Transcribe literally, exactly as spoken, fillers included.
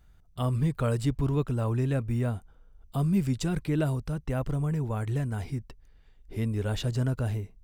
आम्ही काळजीपूर्वक लावलेल्या बिया आम्ही विचार केला होता त्याप्रमाणे वाढल्या नाहीत हे निराशाजनक आहे.